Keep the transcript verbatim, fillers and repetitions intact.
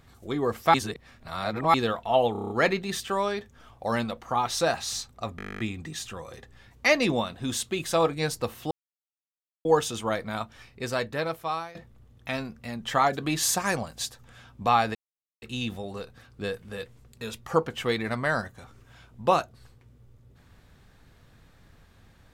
We were found, now, I don't know, either already destroyed or in the process of being destroyed. Anyone who speaks out against the flow of forces right now is identified and, and tried to be silenced by the evil that, that, that is perpetrated in America. But